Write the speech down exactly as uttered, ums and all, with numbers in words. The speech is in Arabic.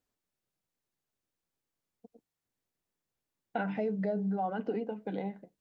أحيي بجد، وعملتوا ايه طب في الآخر؟